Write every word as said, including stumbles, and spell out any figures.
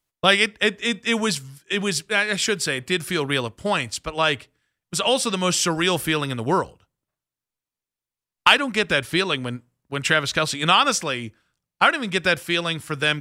Like it, it, it, it was, it was. I should say, it did feel real at points, but like it was also the most surreal feeling in the world. I don't get that feeling when when Travis Kelce, and honestly, I don't even get that feeling for them